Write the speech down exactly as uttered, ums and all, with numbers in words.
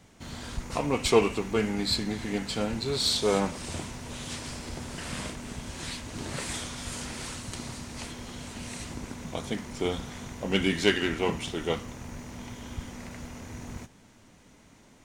I'm not sure that there have been any significant changes. Uh, I think the, I mean the executive's obviously got